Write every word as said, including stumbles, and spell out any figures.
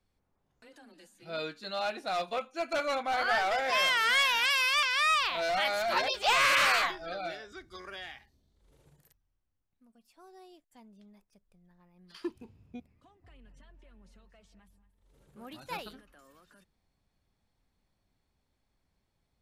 うちのアリさん怒っちゃったぞお前が。おいマジコミじゃん。これもうちょうどいい感じになっちゃってんだから今。今回のチャンピオンを紹介します。盛りたい？